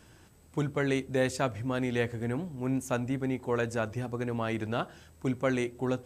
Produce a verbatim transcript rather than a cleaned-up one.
പുൽപ്പള്ളി ദേശാഭിമാനി ലേഖകനും മുൻ സന്ദീപനി കോളേജ് അധ്യാപകനുമായിരുന്ന പുൽപ്പള്ളി കുളത്തൂർ